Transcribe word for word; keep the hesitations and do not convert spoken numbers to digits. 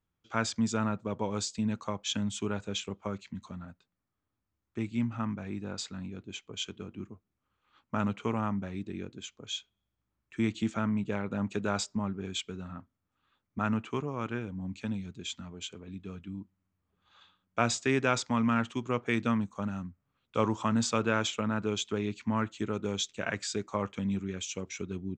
پس می‌زند و با آستین کاپشن صورتش رو پاک می‌کند. بگیم هم بعید اصلا یادش باشه دادو رو. من و تو رو هم بعیده یادش باشه. توی کیفم میگردم که دستمال بهش بدهم. من و تو رو آره ممکنه یادش نباشه، ولی دادو. بسته دستمال مرطوب را پیدا میکنم. داروخانه ساده اش را نداشت و یک مارکی را داشت که عکس کارتونی رویش چاپ شده بود